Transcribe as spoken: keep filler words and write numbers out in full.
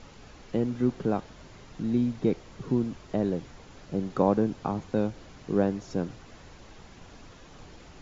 Andrew Clarke, Lee Geck Hoon Ellen and Gordon Arthur Ransome